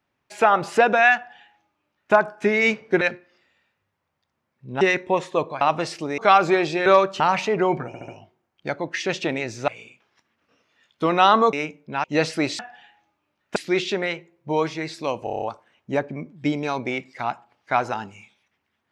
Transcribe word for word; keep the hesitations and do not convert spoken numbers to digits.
sám sebe, tak ty, kde na tě poslouchají závislí, ukazuje, že to naše dobro jako křesťan je zájem. To nám ukazuje, jestli slyšíme Boží slovo, jak by měl být kázání.